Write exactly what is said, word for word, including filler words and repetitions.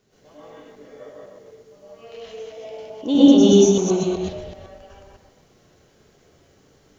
Не действуй.